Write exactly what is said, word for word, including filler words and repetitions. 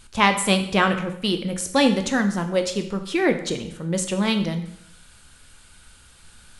Tad sank down at her feet and explained the terms on which he had procured Ginny from Mister Langdon.